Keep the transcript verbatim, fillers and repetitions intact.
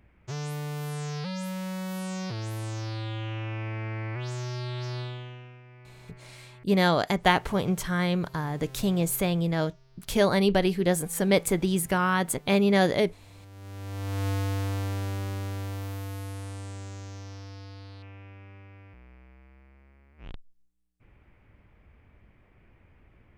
You know, at that point in time, uh, the king is saying, you know, kill anybody who doesn't submit to these gods. And, you know, it,